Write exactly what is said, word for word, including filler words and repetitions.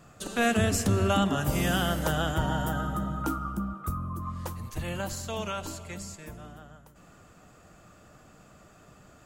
Esperes la mañana entre las horas que se van.